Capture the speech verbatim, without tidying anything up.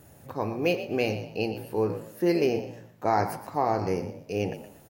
commitment in fulfilling God's calling in